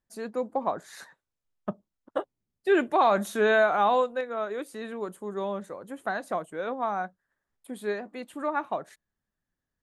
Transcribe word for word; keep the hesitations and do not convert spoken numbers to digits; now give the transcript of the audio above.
其实都不好吃，就是不好吃。然后那个，尤其是我初中的时候，就是反正小学的话，就是比初中还好吃。